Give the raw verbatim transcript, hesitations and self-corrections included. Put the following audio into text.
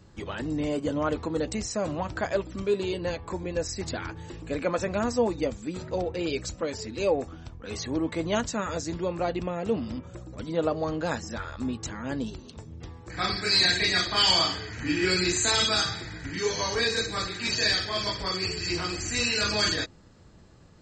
Jumanne Januari kumi na tisa mwaka elfu mbili na kumi na sita. Katika matangazo ya V O A Express leo, Rais Uhuru Kenyatta azindua mradi maalum kwa jina la Mwangaza Mitaani. Kampuni ya Kenya Power bilioni saba ndio waweze kuhakikisha ya kwamba kwa miji hamsini na moja